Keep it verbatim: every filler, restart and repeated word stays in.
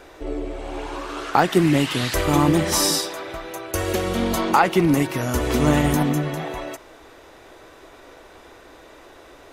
I can make a promise, I can make a plan.